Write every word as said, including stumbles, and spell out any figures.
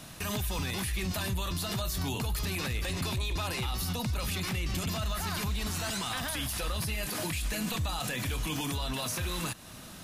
Gramofony, Puškin Time Warp za dvacku, koktejly, venkovní bary a vstup pro všechny do dvacet dva hodin zdarma. Přijď to rozjet už tento pátek do klubu nula nula sedm.